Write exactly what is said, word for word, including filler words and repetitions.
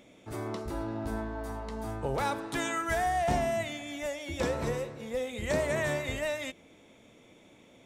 Oh, after rain,